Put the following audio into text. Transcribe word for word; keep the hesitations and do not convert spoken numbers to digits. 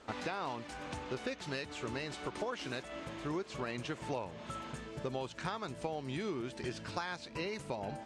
Down, the fix mix remains proportionate through its range of flow. The most common foam used is Class A foam,